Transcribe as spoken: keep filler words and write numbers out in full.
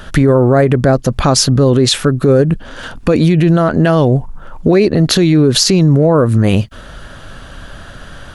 You are right about the possibilities for good, but you do not know. Wait until you have seen more of me.